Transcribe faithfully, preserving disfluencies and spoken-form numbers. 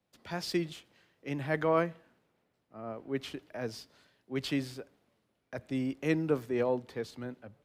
passage in Haggai, uh, which as which is at the end of the Old Testament, a